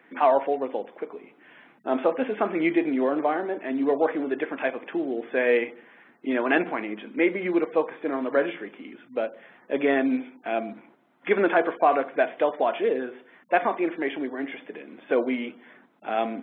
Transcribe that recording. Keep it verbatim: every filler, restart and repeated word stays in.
powerful results quickly. Um, so if this is something you did in your environment and you were working with a different type of tool, say, you know, an endpoint agent, maybe you would have focused in on the registry keys. But again, um, given the type of product that StealthWatch is, that's not the information we were interested in. So we um,